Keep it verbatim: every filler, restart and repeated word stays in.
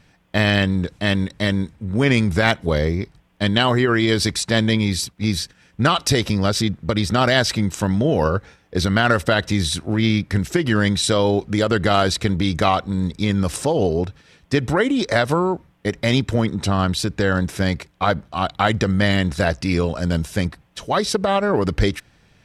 and and and winning that way. And now here he is extending. He's he's not taking less, he, but he's not asking for more. As a matter of fact, he's reconfiguring so the other guys can be gotten in the fold. Did Brady ever, at any point in time, sit there and think, I I, I demand that deal, and then think twice about it, or the Patriots?